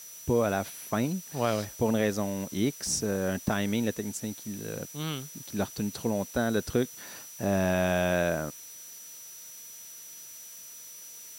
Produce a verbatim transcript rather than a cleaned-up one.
pas à la fin, ouais, ouais. pour une raison X, euh, un timing, le technicien qui l'a, mm. qui l'a retenu trop longtemps, le truc. Euh,